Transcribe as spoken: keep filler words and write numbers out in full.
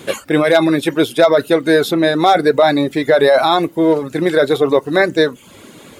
Primăria Municipiului Suceava cheltuie sume mari de bani în fiecare an cu trimiterea acestor documente.